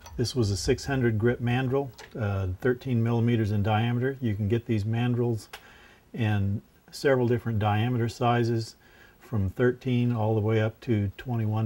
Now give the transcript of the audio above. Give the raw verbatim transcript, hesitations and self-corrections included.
This was a six hundred grit mandrel, uh, thirteen millimeters in diameter. You can get these mandrels in several different diameter sizes, from thirteen all the way up to twenty-one